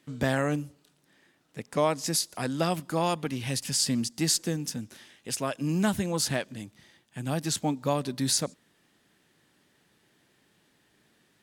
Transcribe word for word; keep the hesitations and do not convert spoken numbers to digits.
barren, that God just, I love God, but he has just seems distant, and it's like nothing was happening. And I just want God to do something.